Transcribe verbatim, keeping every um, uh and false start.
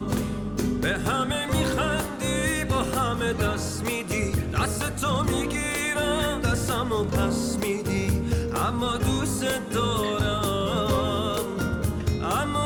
به همه میخندی با همه دست میدی، دست تو میگیرم دستمو پس میدی، اما دوست دارم